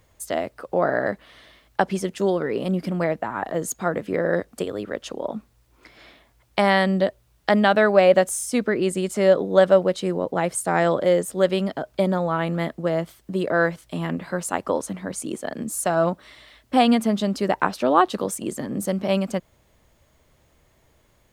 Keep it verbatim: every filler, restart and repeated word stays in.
or a piece of jewelry, and you can wear that as part of your daily ritual. And another way that's super easy to live a witchy lifestyle is living in alignment with the earth and her cycles and her seasons. So paying attention to the astrological seasons and paying attention